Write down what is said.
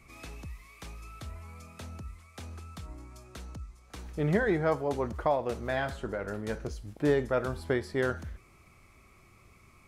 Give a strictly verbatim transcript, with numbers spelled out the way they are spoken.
In here you have what we'd call the master bedroom. You got this big bedroom space here.